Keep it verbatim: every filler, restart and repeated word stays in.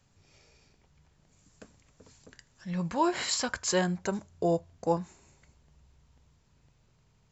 любовь с акцентом окко